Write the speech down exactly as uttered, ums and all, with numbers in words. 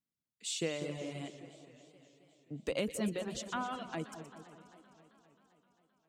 שבעצם בין השאר הייתה